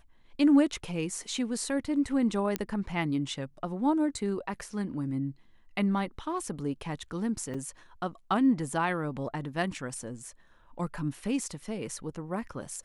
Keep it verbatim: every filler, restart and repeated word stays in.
in which case she was certain to enjoy the companionship of one or two excellent women, and might possibly catch glimpses of undesirable adventuresses, or come face to face with reckless,